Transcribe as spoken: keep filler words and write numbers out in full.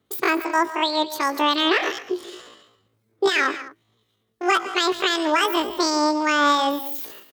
responsible for your children or not. Now, what my friend wasn't saying was